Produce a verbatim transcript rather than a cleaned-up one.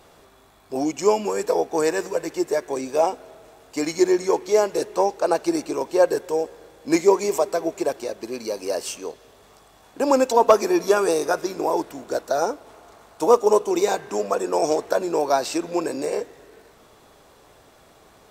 Muhunjia ũmwe wĩtagwo Koherethu andĩkĩte akoiga kĩrigĩrĩrio kĩa ndeto kana kĩrĩkĩro kĩa ndeto nĩgĩo gĩbata gũkĩra kĩambĩrĩria gĩacio. Rĩmwe nĩ twambagĩrĩria wega thĩinĩ wa ũtungata tugakorwo tũrĩ andũ marĩ na ũhotani na ũgacĩru mũnene,